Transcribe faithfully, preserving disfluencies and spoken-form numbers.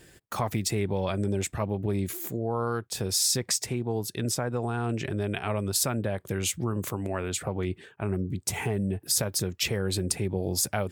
coffee table, and then there's probably four to six tables inside the lounge, and then out on the sun deck there's room for more. There's probably, I don't know, maybe ten sets of chairs and tables out